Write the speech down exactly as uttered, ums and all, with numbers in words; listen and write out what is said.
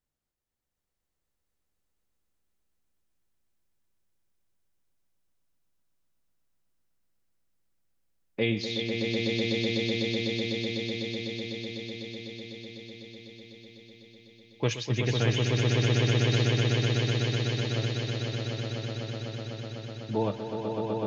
É isso. Com as especificações. Boa.